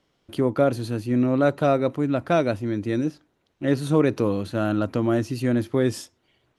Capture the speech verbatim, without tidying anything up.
equivocarse, o sea, si uno la caga, pues la caga, ¿sí me entiendes? Eso sobre todo, o sea, en la toma de decisiones, pues